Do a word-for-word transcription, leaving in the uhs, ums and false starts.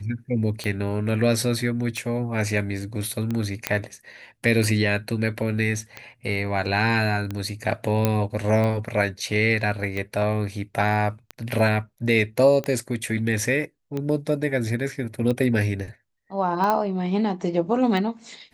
Como que no, no lo asocio mucho hacia mis gustos musicales, pero si ya tú me pones eh, baladas, música pop, rock, ranchera, reggaetón, hip hop, rap, de todo te escucho y me sé un montón de canciones que tú no te imaginas. Wow, imagínate, yo por lo menos.